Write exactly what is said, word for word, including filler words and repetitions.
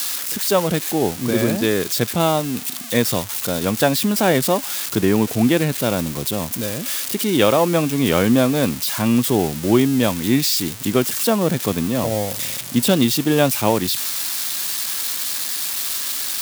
특정을 했고 그리고 네. 이제 재판에서 그러니까 영장 심사에서 그 내용을 공개를 했다라는 거죠. 네. 특히 열아홉 명 중에 열 명은 장소, 모임명, 일시 이걸 특정을 했거든요. 어. 이천이십일 년 사월 이십